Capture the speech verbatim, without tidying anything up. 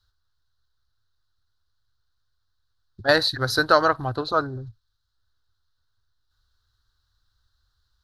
ماشي، بس انت عمرك ما هتوصل.